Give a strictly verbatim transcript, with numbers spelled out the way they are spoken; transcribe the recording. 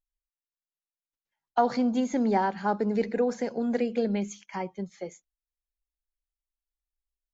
Auch in diesem Jahr haben wir große Unregelmäßigkeiten fest.